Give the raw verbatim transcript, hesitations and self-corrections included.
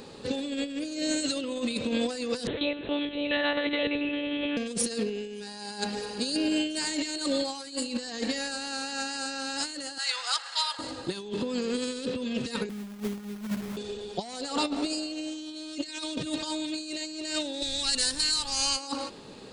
من ذنوبكم ويؤخركم إلى أجل مسمى إن أجل الله إذا جاء لا يؤخر لو كنتم تعلمون قال رب إني دعوت قومي ليلا ونهارا